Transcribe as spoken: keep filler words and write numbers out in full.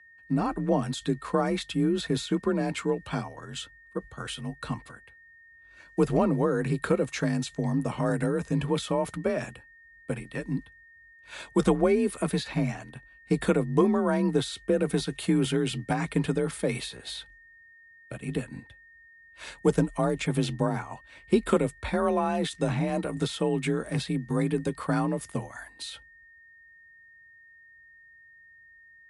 Not once did Christ use his supernatural powers for personal comfort. With one word, he could have transformed the hard earth into a soft bed, but he didn't. With a wave of his hand, he could have boomeranged the spit of his accusers back into their faces, but he didn't. With an arch of his brow, he could have paralyzed the hand of the soldier as he braided the crown of thorns.